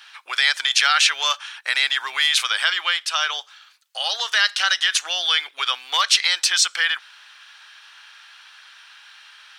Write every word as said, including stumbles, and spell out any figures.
with Anthony Joshua and Andy Ruiz for the heavyweight title. All of that kind of gets rolling with a much anticipated